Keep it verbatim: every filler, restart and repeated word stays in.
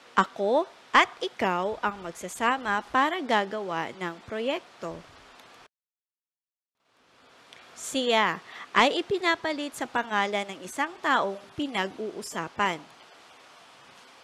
Ako at ikaw ang magsasama para gagawa ng proyekto. Siya ay ipinapalit sa pangalan ng isang taong pinag-uusapan.